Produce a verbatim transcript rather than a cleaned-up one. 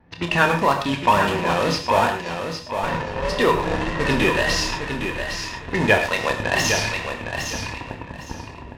Be kind of lucky finding those, but it's doable. We can do this. We can do this. We can definitely win this. Definitely win this.